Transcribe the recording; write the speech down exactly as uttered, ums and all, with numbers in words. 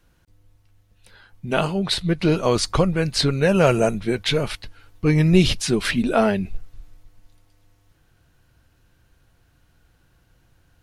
Nahrungsmittel aus konventioneller Landwirtschaft bringen nicht so viel ein.